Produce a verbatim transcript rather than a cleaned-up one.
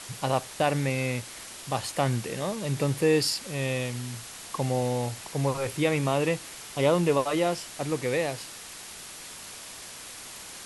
adaptarme bastante, ¿no? Entonces, eh, como, como decía mi madre, allá donde vayas, haz lo que veas.